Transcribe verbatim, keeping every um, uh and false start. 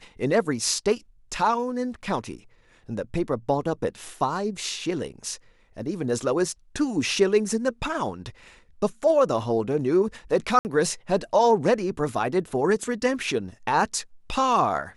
in every state, town, and county, and the paper bought up at five shillings, and even as low as two shillings in the pound, before the holder knew that Congress had already provided for its redemption at par.